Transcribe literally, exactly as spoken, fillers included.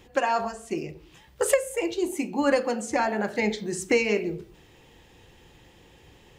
para você. Você se sente insegura quando se olha na frente do espelho?